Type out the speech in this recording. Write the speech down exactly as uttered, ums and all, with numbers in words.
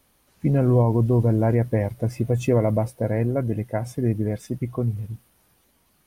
fino al luogo dove all'aria aperta si faceva la basterella delle casse dei diversi picconieri.